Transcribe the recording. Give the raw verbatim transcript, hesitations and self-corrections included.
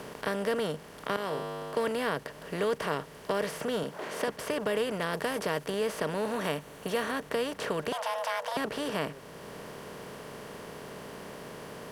अंगमी, आओ, कोन्याक, लोथा और स्मी सबसे बड़े नागा जातीय समूह हैं। यहाँ कई छोटी जनजातियाँ भी हैं।